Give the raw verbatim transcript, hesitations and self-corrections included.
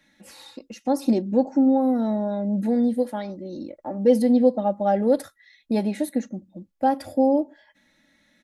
Je pense qu'il est beaucoup moins en bon niveau, enfin, il est en baisse de niveau par rapport à l'autre. Il y a des choses que je comprends pas trop.